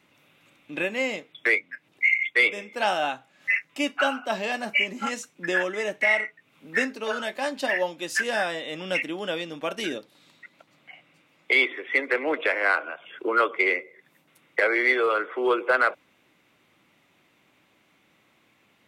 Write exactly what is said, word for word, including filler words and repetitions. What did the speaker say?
René, sí, sí. de entrada, ¿qué tantas ganas tenés de volver a estar dentro de una cancha o aunque sea en una tribuna viendo un partido? Sí, se sienten muchas ganas. Uno que, que ha vivido el fútbol tan a